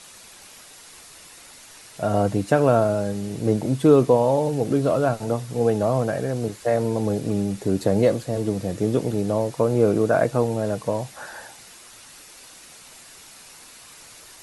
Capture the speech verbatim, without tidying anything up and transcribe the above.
Ờ, thì chắc là mình cũng chưa có mục đích rõ ràng đâu. Như mình nói hồi nãy đấy, mình xem mình mình thử trải nghiệm xem dùng thẻ tín dụng thì nó có nhiều ưu đãi không, hay là có